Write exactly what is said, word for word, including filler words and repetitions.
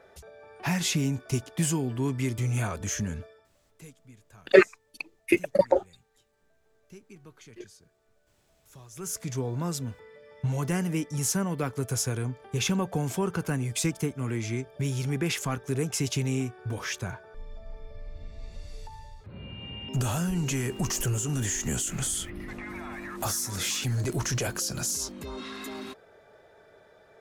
Her şeyin tek düz olduğu bir dünya düşünün. Tek bir tarz, tek bir renk, tek bir bakış açısı. Fazla sıkıcı olmaz mı? Modern ve insan odaklı tasarım, yaşama konfor katan yüksek teknoloji ve yirmi beş farklı renk seçeneği boşta. Daha önce uçtuğunuzu mu düşünüyorsunuz? Asıl şimdi uçacaksınız.